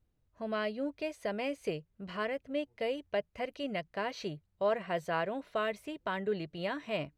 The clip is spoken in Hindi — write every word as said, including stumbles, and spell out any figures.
हुमायूँ के समय से भारत में कई पत्थर की नक्काशी और हजारों फ़ारसी पांडुलिपियाँ हैं।